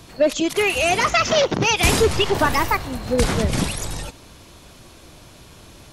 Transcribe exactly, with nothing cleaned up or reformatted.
Wait, you three. Hey, that's actually, hey, that's actually think about that's actually really good.